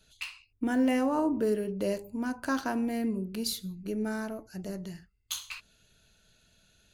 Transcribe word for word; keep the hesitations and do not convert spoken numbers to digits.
Malewa obedo dek ma kaka me Mugicu gimaro adada.